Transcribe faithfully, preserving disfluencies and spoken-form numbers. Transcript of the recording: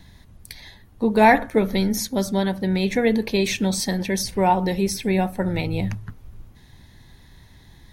Gugark Province was one of the major educational centers throughout the history of Armenia.